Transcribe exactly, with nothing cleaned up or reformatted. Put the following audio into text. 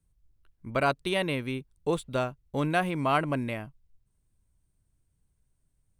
ਬਰਾਤੀਆਂ ਨੇ ਵੀ ਉਸ ਦਾ ਓਨਾ ਹੀ ਮਾਣ ਮੰਨਿਆ.